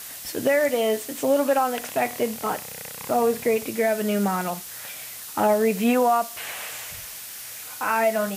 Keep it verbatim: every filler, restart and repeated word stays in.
So there it is. It's a little bit unexpected, but it's always great to grab a new model. Uh, review up, I don't